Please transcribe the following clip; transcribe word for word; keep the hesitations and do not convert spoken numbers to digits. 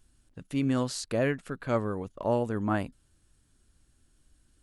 The females scattered for cover with all their might.